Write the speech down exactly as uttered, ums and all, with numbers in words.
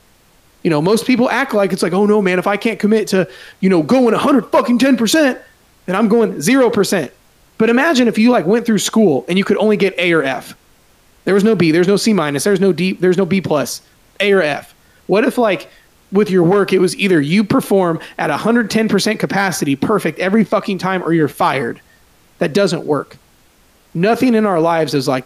You know, most people act like it's like, oh no, man, if I can't commit to, you know, going one hundred fucking ten percent, then I'm going zero percent. But imagine if you like went through school and you could only get A or F. There was no B, there's no C minus, there's no D, there's no B plus, A or F. What if like with your work, it was either you perform at one hundred ten percent capacity, perfect every fucking time, or you're fired? That doesn't work. Nothing in our lives is like